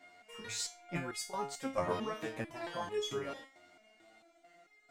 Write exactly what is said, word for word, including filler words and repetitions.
In response to the horrific attack on Israel,